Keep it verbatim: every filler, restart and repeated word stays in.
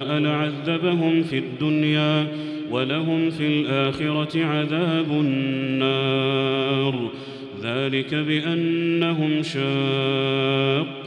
لعذبهم في الدنيا ولهم في الآخرة عذاب النار ذلك بأنهم شاقوا